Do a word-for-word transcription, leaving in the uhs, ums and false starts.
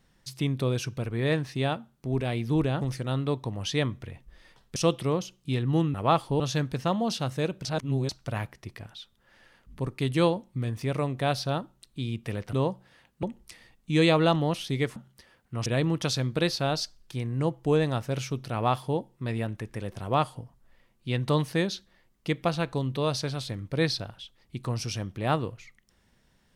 instinto de supervivencia pura y dura, funcionando como siempre. Nosotros y el mundo abajo nos empezamos a hacer nubes prácticas. Porque yo me encierro en casa y teletrabajo, ¿no? Y hoy hablamos, sigue, nos hay muchas empresas que no pueden hacer su trabajo mediante teletrabajo. Y entonces, ¿qué pasa con todas esas empresas y con sus empleados?